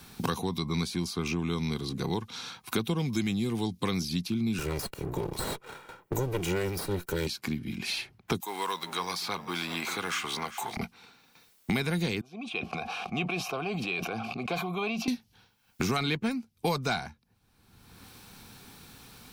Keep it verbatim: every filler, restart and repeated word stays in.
В прохода доносился оживленный разговор, в котором доминировал пронзительный женский голос. Губы Джейн слегка искривились. Такого рода голоса были ей хорошо знакомы. «Моя дорогая, это замечательно. Не представляю, где это. Как вы говорите? Жуан Ле Пен? О, да.